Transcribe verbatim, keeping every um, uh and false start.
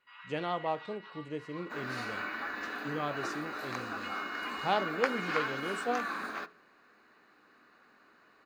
Cenab-ı Hakk'ın kudretinin elinde, iradesinin elinde. Her ne vücuda geliyorsa